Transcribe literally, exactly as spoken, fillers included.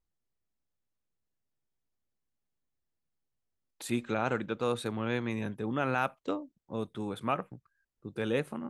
Sí, claro, ahorita todo se mueve mediante una laptop o tu smartphone, tu teléfono.